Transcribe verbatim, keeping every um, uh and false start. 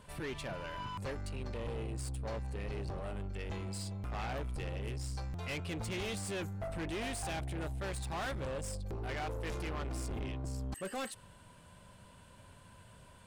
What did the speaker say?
for each other. thirteen days, twelve days, eleven days, five days, and continues to produce after the first harvest. I got fifty-one seeds. Look how much